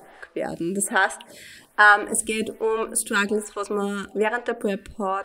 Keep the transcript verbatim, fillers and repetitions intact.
werden. Das heißt, ähm, es geht um Struggles, was man während der Prep hat,